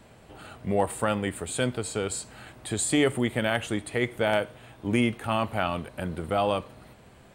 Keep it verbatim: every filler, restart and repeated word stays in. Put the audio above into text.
more friendly for synthesis, to see if we can actually take that lead compound and develop